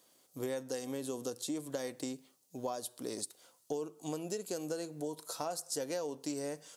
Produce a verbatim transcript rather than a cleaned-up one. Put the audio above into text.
where the image of the chief deity was placed। और मंदिर के अंदर एक बहुत खास जगह होती है